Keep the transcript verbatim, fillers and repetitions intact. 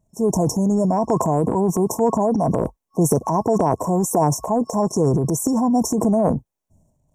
your titanium Apple Card or virtual card number. Visit apple dot co slash card calculator to see how much you can earn.